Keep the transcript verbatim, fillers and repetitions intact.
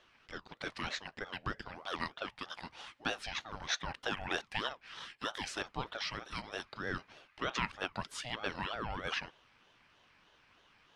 Felkutatásnak a belül történik a benzismonostor területén, egészen pontosan ennek a projektnek a címe, hogy elolvasom.